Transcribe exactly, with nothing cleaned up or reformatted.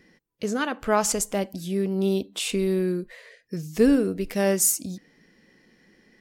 It's not a process that you need to do because